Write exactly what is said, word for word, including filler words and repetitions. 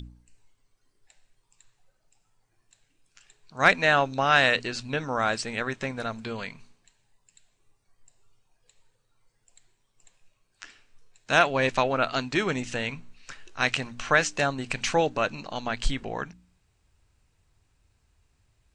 Right now, Maya is memorizing everything that I'm doing. That way, if I want to undo anything, I can press down the control button on my keyboard.